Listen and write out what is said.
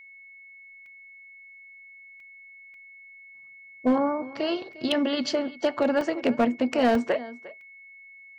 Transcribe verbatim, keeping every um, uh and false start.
Ok, y en Bleach, ¿te acuerdas en qué parte quedaste?